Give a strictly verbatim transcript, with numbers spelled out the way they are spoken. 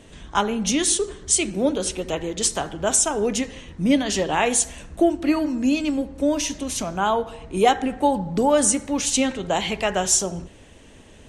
Além disso, segundo a Secretaria de Estado da Saúde, Minas Gerais cumpriu o mínimo constitucional e aplicou doze por cento da arrecadação